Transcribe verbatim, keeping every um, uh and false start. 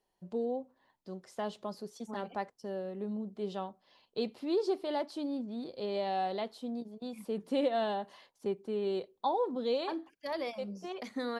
beau. Donc ça, je pense aussi, ça Ouais. impacte euh, le mood des gens. Et puis, j'ai fait la Tunisie. Et euh, la Tunisie, c'était euh, c'était ambré. Un challenge. C'était